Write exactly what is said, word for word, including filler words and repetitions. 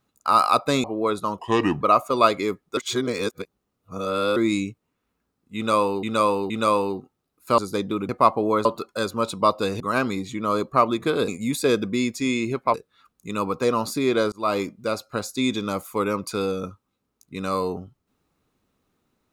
I, I think awards don't cut it, but I feel like if the shit is uh, three, you know, you know, you know, felt as they do the hip hop awards as much about the Grammys, you know, it probably could. You said the B E T hip hop, you know, but they don't see it as like that's prestige enough for them to, you know.